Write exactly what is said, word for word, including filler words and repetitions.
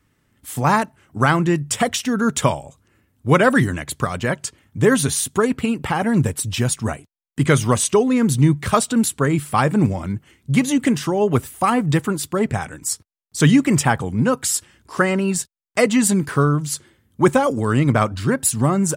Flat, rounded, textured, or tall. Whatever your next project, there's a spray paint pattern that's just right. Because Rust-Oleum's new Custom Spray five in one gives you control with five different spray patterns. So you can tackle nooks, crannies, edges, and curves without worrying about drips, runs,